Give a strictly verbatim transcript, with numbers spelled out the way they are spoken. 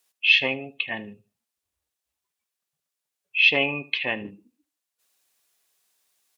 schenken, schenken.